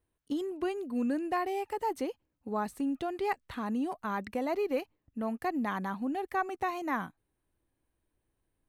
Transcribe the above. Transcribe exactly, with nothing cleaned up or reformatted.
ᱤᱧ ᱵᱟᱹᱧ ᱜᱩᱱᱟᱹᱱ ᱫᱟᱲᱮ ᱟᱠᱟᱫᱟ ᱡᱮ ᱳᱣᱟᱥᱤᱝᱴᱚᱱ ᱨᱮᱭᱟᱜ ᱛᱷᱟᱹᱱᱤᱭᱚ ᱟᱨᱴ ᱜᱮᱞᱟᱨᱤ ᱨᱮ ᱱᱚᱝᱠᱟᱱ ᱱᱟᱱᱟᱦᱩᱱᱟᱹᱨ ᱠᱟᱹᱢᱤ ᱛᱟᱦᱮᱱᱟ ᱾